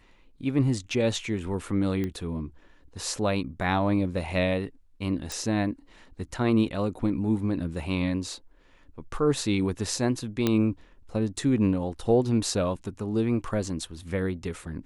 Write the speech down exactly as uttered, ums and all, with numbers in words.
Even his gestures were familiar to him. The slight bowing of the head in assent, the tiny eloquent movement of the hands. But Percy, with the sense of being platitudinal, told himself that the living presence was very different.